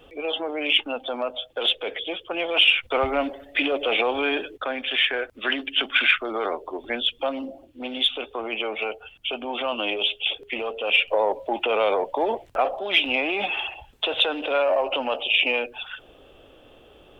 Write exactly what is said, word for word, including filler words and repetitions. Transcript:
Rozmawialiśmy na temat perspektyw, ponieważ program pilotażowy kończy się w lipcu przyszłego roku, więc pan minister powiedział, że przedłużony jest pilotaż o półtora roku, a później te centra automatycznie